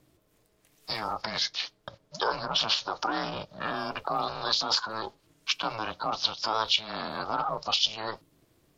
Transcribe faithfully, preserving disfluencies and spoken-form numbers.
европейски. Да, игра също ще направи рекорден, наистина искаме, ще ме рекорд сред това, че върху това ще